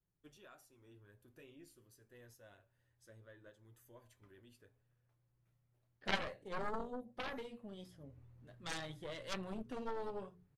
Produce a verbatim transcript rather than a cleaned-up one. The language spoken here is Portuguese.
odiar assim mesmo, né? Tu tem isso? Você tem essa, essa rivalidade muito forte com o gremista? Cara, eu parei com isso, mas é, é muito.